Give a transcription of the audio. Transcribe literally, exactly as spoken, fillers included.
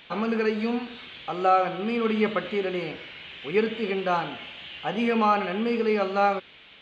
அமல்களையும் அல்லாஹ் நன்மையினுடைய பட்டியலிலே உயர்த்துகின்றான். அதிகமான நன்மைகளை அல்லாஹ்